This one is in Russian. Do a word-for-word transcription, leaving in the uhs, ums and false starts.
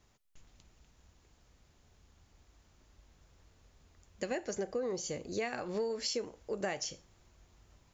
давай познакомимся. Я в общем удачи.